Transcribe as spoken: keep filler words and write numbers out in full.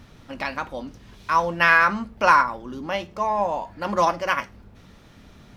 เหมือนกันครับผมเอาน้ำเปล่าหรือไม่ก็น้ำร้อนก็ได้